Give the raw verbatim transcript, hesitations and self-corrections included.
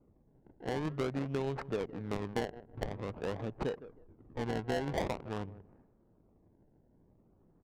Everybody knows that in my box I have a hatchet, and a very sharp one.